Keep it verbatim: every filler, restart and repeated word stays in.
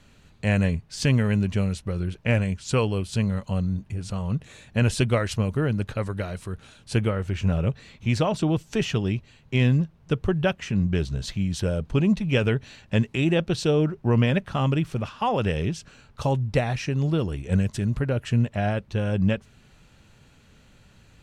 and a singer in the Jonas Brothers, and a solo singer on his own, and a cigar smoker and the cover guy for Cigar Aficionado. He's also officially in the production business. He's uh, putting together an eight-episode romantic comedy for the holidays called Dash and Lily, and it's in production at uh, Netflix.